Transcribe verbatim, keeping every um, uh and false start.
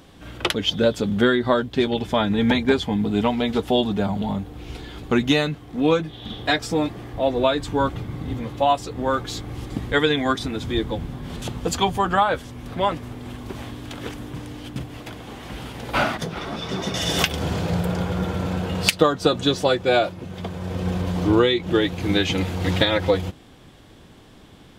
which that's a very hard table to find. They make this one, but they don't make the folded down one. But again, wood, excellent. All the lights work, even the faucet works. Everything works in this vehicle. Let's go for a drive. Come on. Starts up just like that. Great, great condition mechanically.